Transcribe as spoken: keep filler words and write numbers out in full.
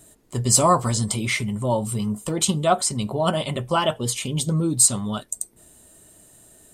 The bizarre presentation involving thirteen ducks, an iguana, and a platypus changed the mood somewhat.